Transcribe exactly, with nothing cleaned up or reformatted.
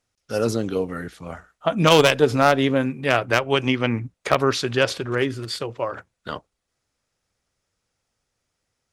That doesn't go very far. Uh, no, that does not even, yeah, that wouldn't even cover suggested raises so far. No.